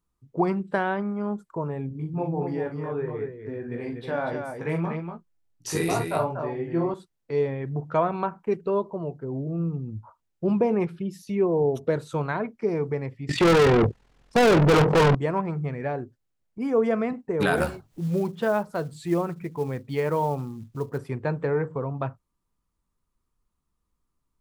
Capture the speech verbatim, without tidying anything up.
cincuenta años con el mismo gobierno de, de derecha extrema. ¿Qué Sí, pasa? Donde ellos eh, buscaban más que todo como que un, un beneficio personal que beneficio de, ¿sabes? De los colombianos en general. Y obviamente hubo claro. muchas acciones que cometieron los presidentes anteriores fueron bastante